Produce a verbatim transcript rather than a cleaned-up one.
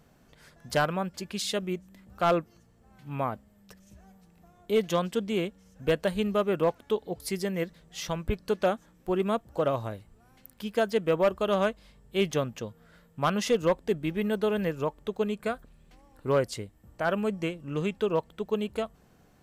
German চিকিৎসাবিদ curl মার্থ। এ যন্ত্র দিয়ে ব্যথাহীনভাবে রক্ত অক্সিজেনের সম্পৃক্ততা পরিমাপ করা হয়। কী কাজে ব্যবহার করা হয় এই যন্ত্র? মানুষের রক্তে বিভিন্ন ধরনের রক্তকণিকা রয়েছে, তার মধ্যে লোহিত রক্তকণিকা